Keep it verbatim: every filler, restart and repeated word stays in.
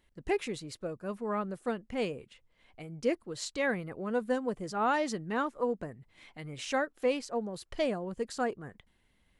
The pictures he spoke of were on the front page, and Dick was staring at one of them with his eyes and mouth open, and his sharp face almost pale with excitement.